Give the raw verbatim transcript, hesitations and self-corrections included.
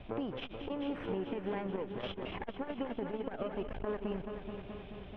Speech in his native language, according to data of its Philippine